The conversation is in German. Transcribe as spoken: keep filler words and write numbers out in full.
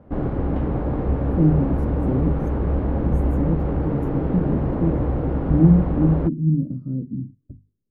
Felbert selbst ist seit dem Zweiten Weltkrieg nur noch eine Ruine erhalten.